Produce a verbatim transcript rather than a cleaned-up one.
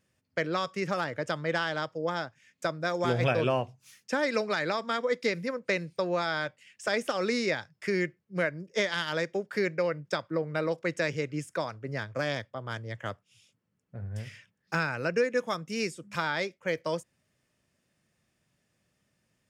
เป็นรอบที่เท่าไหร่ก็จำไม่ได้แล้วเพราะว่าจำได้ว่าลงหลายรอบใช่ลงหลายรอบมากเพราะไอ้เกมที่มันเป็นตัวไซส์ซอรี่อ่ะคือเหมือน เอ อาร์ อะไรปุ๊บคือโดนจับลงนรกไปเจอเฮดิสก่อนเป็นอย่างแรกประมาณนี้ครับอ่าอ่าแล้วด้วยด้วยความที่สุดท้ายเครโตส